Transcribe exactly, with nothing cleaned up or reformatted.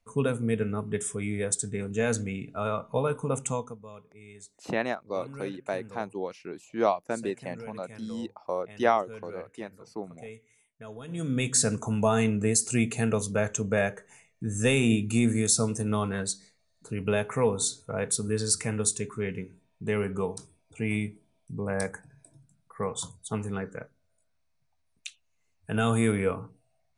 could have made an update for you yesterday on Jasmine. Uh, all I could have talked about is 前两个可以被看作是需要分别填充的第一和第二颗的电子数目。Now, when you mix and combine these three candles back to back, they give you something known as three black crows, right? So this is candlestick reading. There we go. Three black crows, something like that. And now here we are.